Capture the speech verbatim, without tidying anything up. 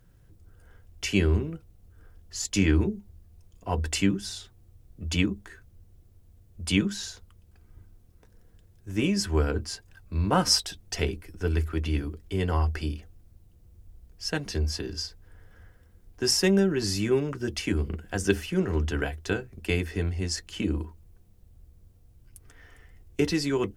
tune, stew, obtuse, duke, deuce. These words must take the liquid U in R P. Sentences. The singer resumed the tune as the funeral director gave him his cue. It is your